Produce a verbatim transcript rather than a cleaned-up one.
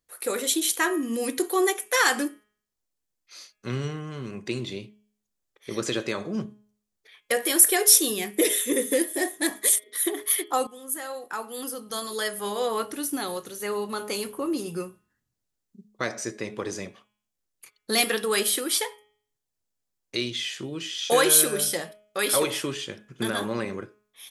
Porque hoje a gente está muito conectado. Hum, entendi. E você já tem algum? Eu tenho os que eu tinha. Alguns, eu, alguns o dono levou, outros não. Outros eu mantenho comigo. Quais que você tem, por exemplo? Lembra do Oi Xuxa? Ei, Xuxa. Oi Xuxa. Oi Ah, Oi, Xuxa. Xuxa. Não, Aham. não lembro.